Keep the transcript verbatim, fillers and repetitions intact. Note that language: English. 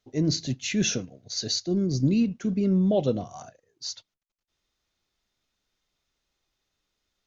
institutional systems need to be modernized.